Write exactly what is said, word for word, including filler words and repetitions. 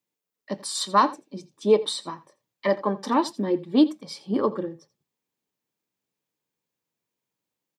It swart is djipswart en it kontrast mei it wyt is hiel grut.